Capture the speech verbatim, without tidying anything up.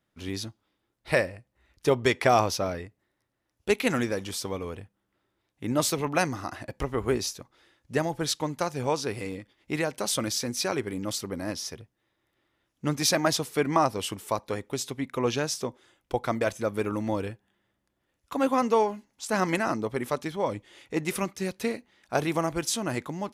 Riso. Eh, ti ho beccato, sai. Perché non gli dai il giusto valore? Il nostro problema è proprio questo. Diamo per scontate cose che in realtà sono essenziali per il nostro benessere. Non ti sei mai soffermato sul fatto che questo piccolo gesto può cambiarti davvero l'umore? Come quando stai camminando per i fatti tuoi e di fronte a te arriva una persona che con molta